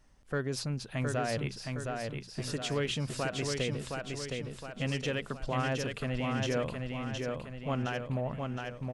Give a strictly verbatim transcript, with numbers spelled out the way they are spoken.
Ferguson's anxieties, anxieties. The situation flatly stated, flatly stated. Energetic replies of Kennedy and Joe. One night more, one night more.